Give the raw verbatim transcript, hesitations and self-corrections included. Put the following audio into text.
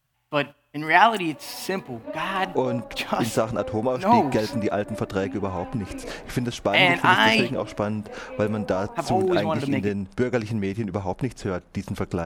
But in reality, it's simple. God Und just in Sachen Atomausstieg knows. gelten die alten Verträge überhaupt nichts. Ich finde das spannend, And ich finde es deswegen auch spannend, weil man dazu eigentlich in den bürgerlichen Medien überhaupt nichts hört, diesen Vergleich.